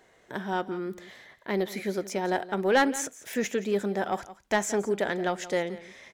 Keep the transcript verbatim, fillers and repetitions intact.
haben eine psychosoziale Ambulanz für Studierende. Auch das sind gute Anlaufstellen,